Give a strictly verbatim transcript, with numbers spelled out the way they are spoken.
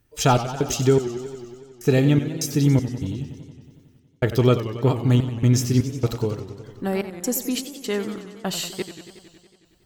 přátelé přijdou extrémně mainstreamový, tak tohle je jako mainstream hardcore. No je se spíš, že až